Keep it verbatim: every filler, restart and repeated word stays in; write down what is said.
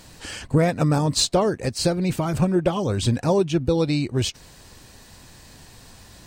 Grant amounts start at seven thousand five hundred dollars and eligibility restrictions